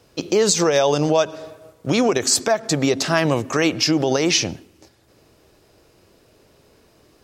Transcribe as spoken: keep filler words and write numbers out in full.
Israel in what we would expect to be a time of great jubilation.